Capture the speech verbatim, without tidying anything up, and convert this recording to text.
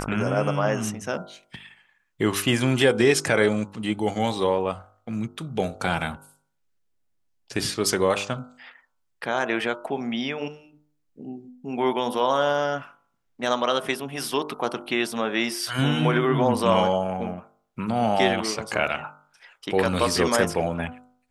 descolorada mais, assim, Hum, sabe? eu fiz um dia desse, cara, um de gorgonzola. Muito bom, cara. Não sei se você gosta. Cara, eu já comi um, um, um gorgonzola. Minha namorada fez um risoto quatro queijos uma vez com molho Hum, gorgonzola, com, nó- com queijo Nossa, gorgonzola. cara. Pô, Fica no top risoto é demais, cara. bom, né?